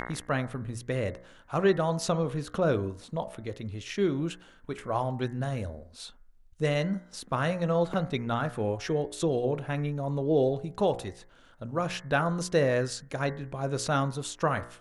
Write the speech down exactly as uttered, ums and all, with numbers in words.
He sprang from his bed, hurried on some of his clothes, not forgetting his shoes, which were armed with nails. Then, spying an old hunting knife or short sword hanging on the wall, he caught it, and rushed down the stairs, guided by the sounds of strife.